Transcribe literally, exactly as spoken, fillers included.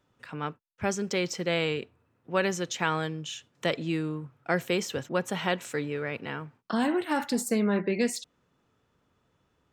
come up. Present day today, what is a challenge that you are faced with? What's ahead for you right now? I would have to say my biggest